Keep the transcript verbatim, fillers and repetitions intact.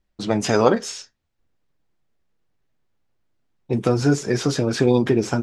los vencedores. Entonces, eso se me hace bien interesante.